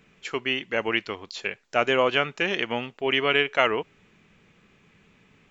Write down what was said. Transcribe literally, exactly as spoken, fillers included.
ছবি ব্যবহৃত হচ্ছে তাদের অজান্তে এবং পরিবারের কারো